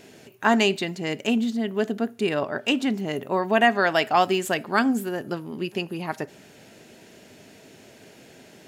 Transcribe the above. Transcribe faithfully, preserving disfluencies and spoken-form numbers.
unagented, agented with a book deal, or agented, or whatever, like all these like rungs that we think we have to